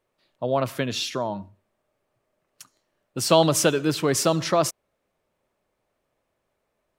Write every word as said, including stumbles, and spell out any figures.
I want to finish strong. The psalmist said it this way, some trust